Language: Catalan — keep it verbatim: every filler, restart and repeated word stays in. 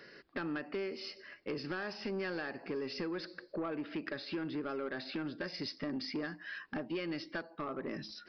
Tanmateix, es va assenyalar que les seues qualificacions i valoracions d'assistència havien estat pobres.